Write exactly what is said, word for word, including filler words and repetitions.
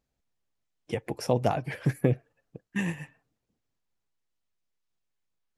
que é pouco saudável.